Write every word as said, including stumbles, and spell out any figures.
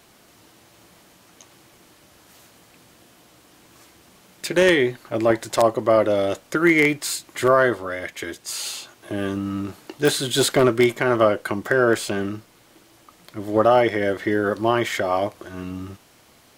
Today I'd like to talk about uh, three eighths drive ratchets, and this is just going to be kind of a comparison of what I have here at my shop and